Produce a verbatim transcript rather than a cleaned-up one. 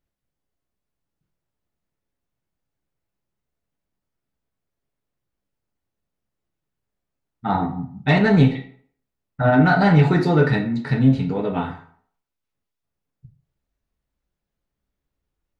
啊，哎，那你，呃，那那你会做的肯肯定挺多的吧？